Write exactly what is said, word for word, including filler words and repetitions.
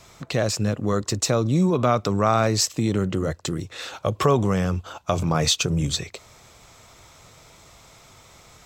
Podcast Network to tell you about the Rise Theater Directory, a program of Maestro Music.